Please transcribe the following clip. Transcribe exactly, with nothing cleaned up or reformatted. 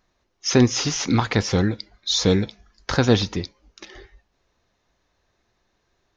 Sensis Marcassol, seul, très agité.